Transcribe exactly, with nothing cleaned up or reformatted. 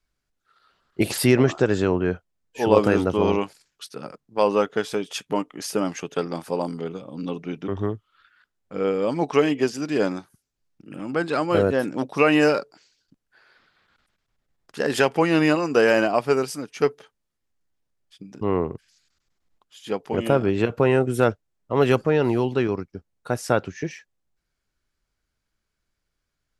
Eksi yirmi üç derece oluyor. Şubat Olabilir, ayında falan. doğru. İşte bazı arkadaşlar çıkmak istememiş otelden falan böyle. Onları Hı duyduk. hı. Ee, ama Ukrayna gezilir yani. Yani bence ama Evet. yani Ukrayna ya Japonya'nın yanında yani affedersin de çöp. Şimdi Hı. Ya Japonya tabii Japonya güzel. Ama Japonya'nın yolu da yorucu. Kaç saat uçuş?